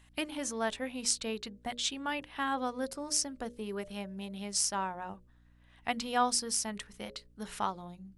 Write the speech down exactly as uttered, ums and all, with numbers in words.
In his letter he stated that she might have a little sympathy with him in his sorrow, and he also sent with it the following.